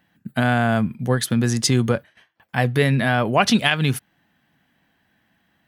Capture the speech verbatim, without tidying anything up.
Um, work's been busy too, but I've been uh, watching Avenue